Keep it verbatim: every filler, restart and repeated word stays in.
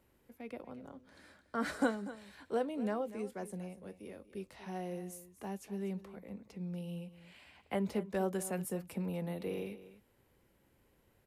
if I get one though. Um, let me know if these resonate with you, because that's really important to me, and to build a sense of community